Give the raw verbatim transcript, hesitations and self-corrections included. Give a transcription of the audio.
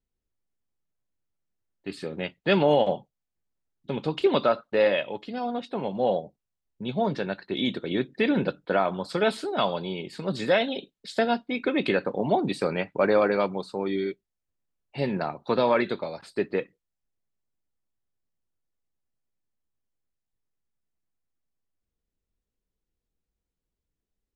ですよね。でも、でも時も経って沖縄の人ももう日本じゃなくていいとか言ってるんだったら、もうそれは素直にその時代に従っていくべきだと思うんですよね。我々がもうそういう変なこだわりとかは捨てて。